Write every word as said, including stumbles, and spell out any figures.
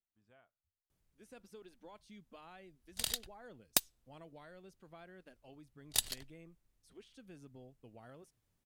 This episode is brought to you by Visible Wireless. Want a wireless provider that always brings the big game? Switch to Visible, the wireless